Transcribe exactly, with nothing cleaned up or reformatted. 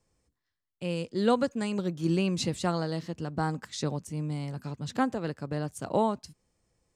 לא בתנאים רגילים שאפשר ללכת לבנק כשרוצים לקחת משכנתה ולקבל הצעות.